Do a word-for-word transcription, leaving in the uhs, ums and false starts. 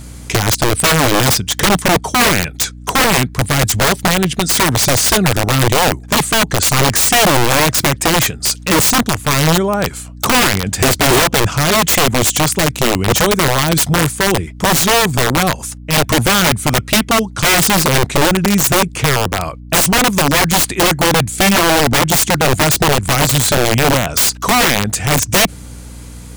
Cast and the following message come from Corient. Corient provides wealth management services centered around you. They focus on exceeding your expectations and simplifying your life. Corient has been helping high achievers just like you enjoy their lives more fully, preserve their wealth, and provide for the people, causes, and communities they care about. As one of the largest integrated fee-only registered investment advisors in the U S, Corient has deep